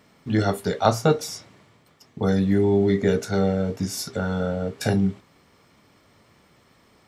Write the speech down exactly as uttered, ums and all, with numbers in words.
you have the assets, where you will get uh, this uh, ten